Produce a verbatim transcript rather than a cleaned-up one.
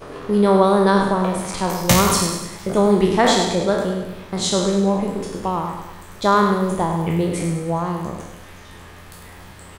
We know well enough why Missus Calvin wants her. It's only because she's good looking, and she'll bring more people to the bar. John knows that, and it makes him wild.